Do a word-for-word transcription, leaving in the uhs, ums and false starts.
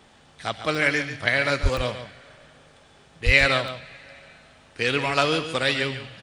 கப்பல்களின் பயண தூரம் நேரம் பெருமளவு குறையும்.